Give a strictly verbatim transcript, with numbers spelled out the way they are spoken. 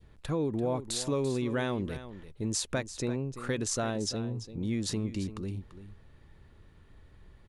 Toad walked slowly round it, inspecting, criticizing, musing deeply.